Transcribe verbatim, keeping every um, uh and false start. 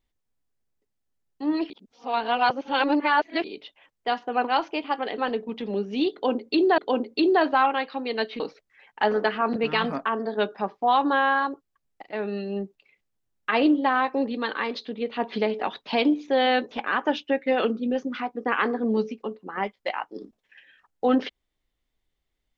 Ich also vor allem dass wenn man rausgeht, hat man immer eine gute Musik und in der, und in der Sauna kommen wir natürlich. Also da haben wir ganz Aha. andere Performer, ähm, Einlagen, die man einstudiert hat, vielleicht auch Tänze, Theaterstücke und die müssen halt mit einer anderen Musik untermalt werden. Und